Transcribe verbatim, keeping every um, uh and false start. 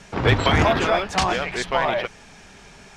They find each other. Yep, they find each other.